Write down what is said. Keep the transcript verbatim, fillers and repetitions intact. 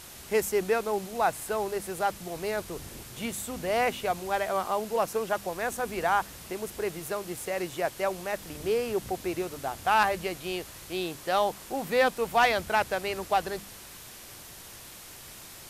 recebendo a ondulação nesse exato momento de sudeste, a, a ondulação já começa a virar, temos previsão de séries de até um metro e meio por período da tarde, Edinho, e então o vento vai entrar também no quadrante